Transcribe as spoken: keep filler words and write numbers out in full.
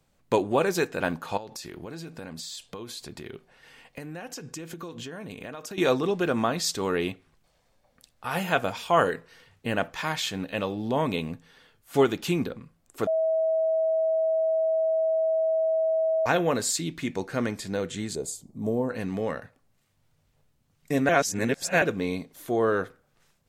But what is it that I'm called to? What is it that I'm supposed to do? And that's a difficult journey. And I'll tell you a little bit of my story. I have a heart and a passion and a longing for the kingdom. For I want to see people coming to know Jesus more and more. And that's and it's ahead of me for